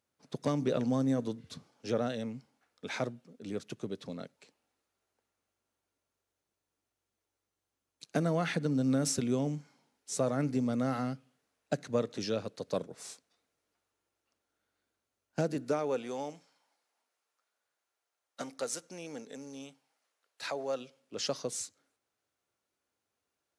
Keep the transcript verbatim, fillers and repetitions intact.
تقام بألمانيا ضد جرائم الحرب اللي ارتكبت هناك. أنا واحد من الناس اليوم صار عندي مناعة أكبر تجاه التطرف. هذه الدعوة اليوم أنقذتني من أني أتحول لشخص